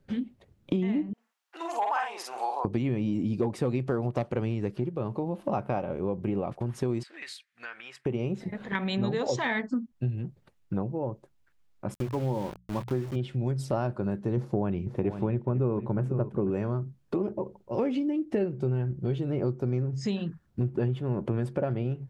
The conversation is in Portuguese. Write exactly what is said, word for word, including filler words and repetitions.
E... É. Não vou mais, não vou abrir. E, e se alguém perguntar pra mim daquele banco, eu vou falar, cara, eu abri lá, aconteceu isso, isso. Na minha experiência. É, pra mim não, não deu volta. certo. Uhum, não volta. Assim como uma coisa que enche muito saco, né? Telefone. Telefone, quando telefone, começa quando... a dar problema. Hoje nem tanto, né? Hoje nem, eu também não. Sim. Não, a gente não, pelo menos pra mim,